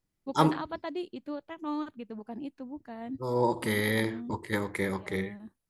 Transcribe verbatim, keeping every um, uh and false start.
Bukan Am- apa tadi itu tenot gitu, bukan itu, bukan. Oh, oke, Hmm, oke, oke, oke. ya.